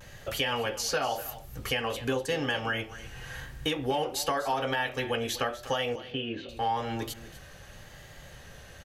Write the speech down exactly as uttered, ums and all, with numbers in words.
piano itself, the piano's built-in memory, it won't start automatically when you start playing keys on the key.